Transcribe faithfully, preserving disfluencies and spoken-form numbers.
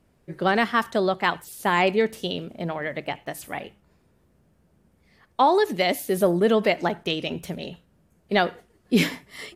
You're going to have to look outside your team in order to get this right. All of this is a little bit like dating to me. You know,